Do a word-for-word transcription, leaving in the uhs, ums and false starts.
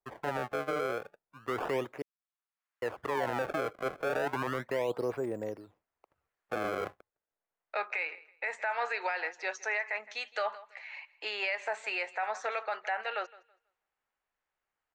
momentos de, de sol que es probar una ciudad costera y de un momento a otro se viene el... Ok, estamos iguales. Yo estoy acá en Quito y es así, estamos solo contando los